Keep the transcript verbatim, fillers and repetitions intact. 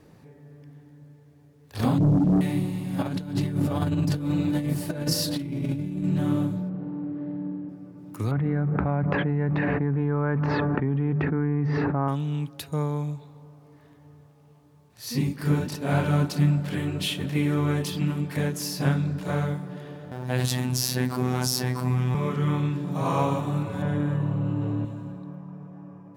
Donne ad adiuvandum me festina, Gloria Patri et Filio et Spiritui Sancto, sicut erat in principio et nunc et semper, et in saecula saeculorum. Amen.